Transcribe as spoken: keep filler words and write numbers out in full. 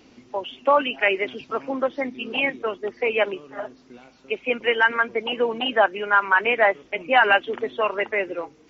apostólica y de sus profundos sentimientos de fe y amistad, que siempre la han mantenido unida de una manera especial al sucesor de Pedro.